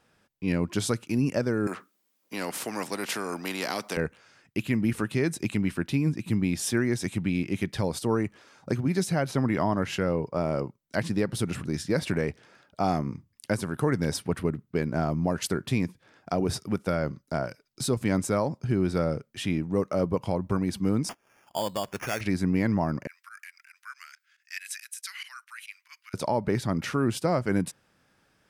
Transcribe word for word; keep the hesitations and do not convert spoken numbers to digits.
You know, just like any other, you know, form of literature or media out there, it can be for kids, it can be for teens, it can be serious, it could be, it could tell a story. Like we just had somebody on our show, uh, actually the episode just released yesterday, um, as of recording this, which would have been uh, March thirteenth, uh, with, with uh, uh, Sophie Ansel, who is a, she wrote a book called Burmese Moons, all about the tragedies in Myanmar and, and, and Burma. And it's, it's, it's a heartbreaking book, but it's all based on true stuff. And it's,